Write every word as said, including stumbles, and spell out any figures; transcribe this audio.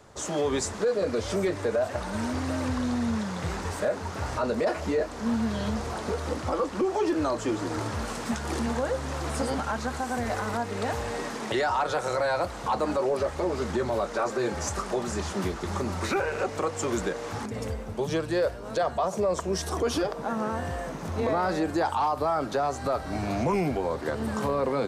Su vestite da shingelite da. Eh? Anda myak ya. Пожалуйста, любой жерден алып жеуіңіз. Не ғой? Сосын ар жаққа қарай ағады ya? Иә, ар жаққа қарай ағады. Адамдар о жақта уже демалады. Жазда енді ыстық қой бізде Шымкентте. Күн быжып тұрады сол кезде. Бұл жерде жаңа басынан су іштік қой ше? Мына жерде адам жазда мың болады. Қырғы